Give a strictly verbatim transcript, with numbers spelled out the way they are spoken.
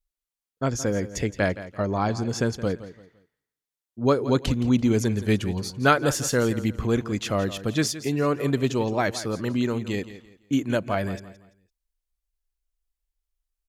not to say like take back our lives in a sense, but what what can we do as individuals? Not necessarily to be politically charged, but just in your own individual life, so that maybe you don't get eaten up by this.